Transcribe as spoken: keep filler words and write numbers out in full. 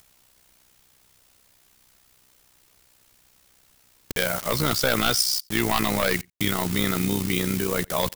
Yeah, I was gonna say, unless you want to, like, you know, be in a movie and do like the